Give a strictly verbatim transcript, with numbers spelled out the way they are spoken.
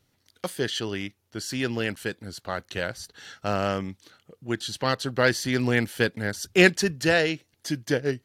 officially the Sea and Land Fitness podcast, um, which is sponsored by Sea and Land Fitness. And today, today,